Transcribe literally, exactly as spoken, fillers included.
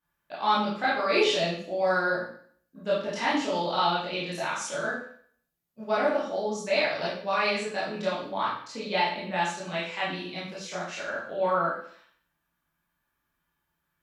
on the preparation for the potential of a disaster, what are the holes there? Like, why is it that we don't want to yet invest in like heavy infrastructure or